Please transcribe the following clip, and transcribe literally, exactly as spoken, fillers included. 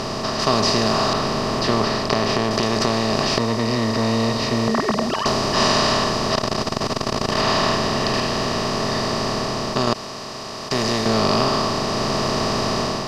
放弃了，就改学别的专业了，学了个日语专业去。